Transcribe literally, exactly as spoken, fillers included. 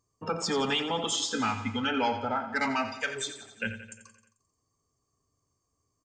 notazione in modo sistematico nell'opera Grammatica musicale.